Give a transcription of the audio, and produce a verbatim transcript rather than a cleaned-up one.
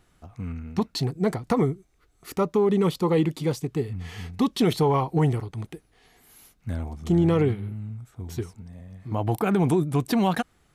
うん、どっちのなんか多分二通りの人がいる気がしてて、うんうん、どっちの人が多いんだろうと思って。なるほど、ね、気になるんですよ。そうですね、まあ、僕はでも ど, どっちも分か